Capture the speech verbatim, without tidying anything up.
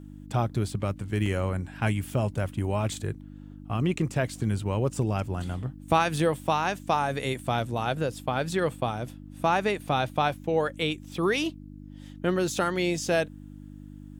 talk to us about the video and how you felt after you watched it. Um, you can text in as well. What's the live line number? five oh five, five eight five, live. That's five oh five, five eight five, five four eight three. Remember the Star Media said,